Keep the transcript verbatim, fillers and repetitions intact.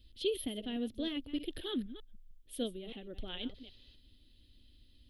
She said if I was black we could come, Sylvia had replied.